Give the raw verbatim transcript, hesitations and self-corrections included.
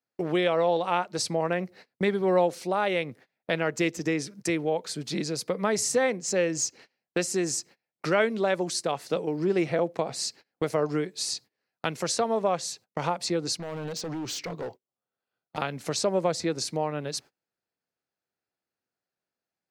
we are all at this morning. Maybe we're all flying in our day-to-day day walks with Jesus. But my sense is this is ground level stuff that will really help us with our roots. And for some of us, perhaps here this morning, it's a real struggle. And for some of us here this morning, it's